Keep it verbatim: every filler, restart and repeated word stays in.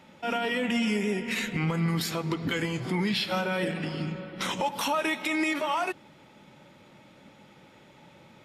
मनु सब करी तू इशारा ओ खर किन्नी वार